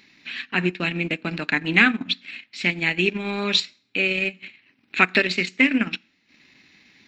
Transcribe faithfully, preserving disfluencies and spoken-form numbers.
habitualmente cuando caminamos. Si añadimos eh, factores externos,